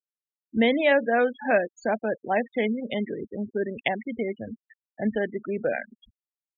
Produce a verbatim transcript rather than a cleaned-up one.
Many of those hurt suffered life-changing injuries including amputation and third-degree burns.